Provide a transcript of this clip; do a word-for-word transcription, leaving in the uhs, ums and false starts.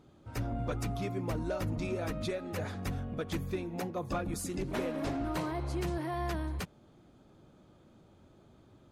But to give you my love ndiye agenda. But you think Munga value sinipenda. I don't know what you have.